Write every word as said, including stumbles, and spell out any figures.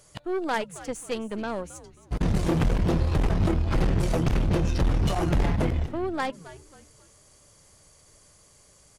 Who likes to sing the most? Who likes